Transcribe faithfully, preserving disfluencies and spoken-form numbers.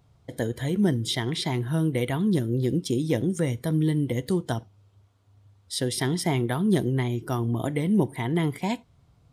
tự thấy mình sẵn sàng hơn để đón nhận những chỉ dẫn về tâm linh để tu tập. Sự sẵn sàng đón nhận này còn mở đến một khả năng khác,